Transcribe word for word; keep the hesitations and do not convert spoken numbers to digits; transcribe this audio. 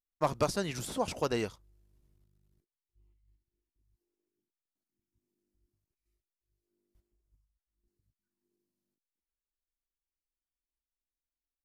Mark Barson il joue ce soir je crois d'ailleurs.